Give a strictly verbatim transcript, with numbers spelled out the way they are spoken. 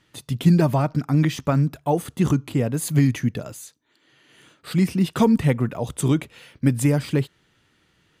Die Kinder warten angespannt auf die Rückkehr des Wildhüters. Schließlich kommt Hagrid auch zurück mit sehr schlechten